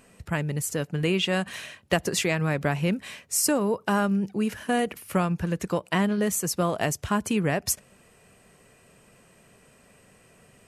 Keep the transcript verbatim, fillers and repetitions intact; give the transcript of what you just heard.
Prime Minister of Malaysia, Datuk Seri Anwar Ibrahim. So um, we've heard from political analysts as well as party reps